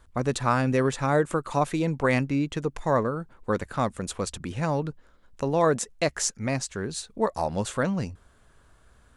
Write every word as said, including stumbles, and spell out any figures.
By the time they retired for coffee and brandy to the parlor where the conference was to be held, the Lords ex-masters were almost friendly.